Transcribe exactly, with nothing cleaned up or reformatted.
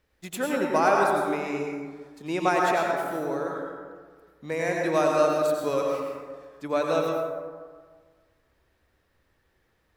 You turn in your Bibles with me to Nehemiah chapter four. Man, do I love this book. Do I love